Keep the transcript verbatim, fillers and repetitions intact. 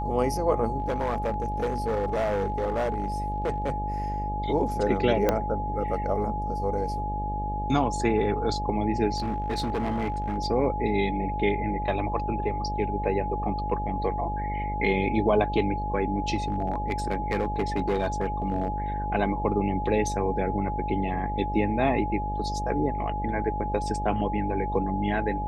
como dices, bueno, es un tema bastante extenso, de verdad, de qué hablar y uf, se Sí, nos iría claro. bastante rato acá hablando sobre eso. No, sí, es como dices, es un, es un tema muy extenso eh, en el que, en el que a lo mejor tendríamos que ir detallando punto por punto, ¿no? Eh, igual aquí en México hay muchísimo extranjero que se llega a ser como a lo mejor de una empresa o de alguna pequeña eh, tienda y digo, pues está bien, ¿no? Al final de cuentas se está moviendo la economía del